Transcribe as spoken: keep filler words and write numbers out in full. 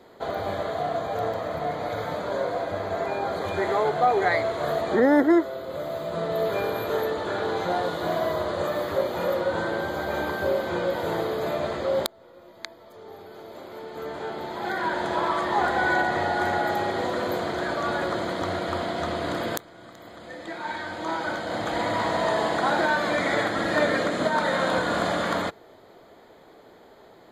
Big old boat, ain't it? Mm-hmm.